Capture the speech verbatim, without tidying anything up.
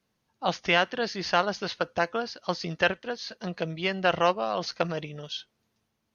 Als teatres i sales d'espectacles, els intèrprets en canvien de roba als camerinos.